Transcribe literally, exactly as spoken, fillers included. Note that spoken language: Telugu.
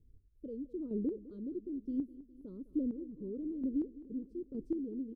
ఫ్రెంచ్ వాళ్ళు అమెరికన్ చీజ్ సాస్లను ఘోరమైనవి, రుచి పచి లేనివి